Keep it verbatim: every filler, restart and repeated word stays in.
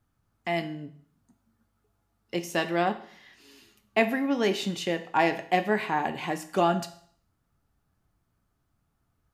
and et cetera. Every relationship I have ever had has gone to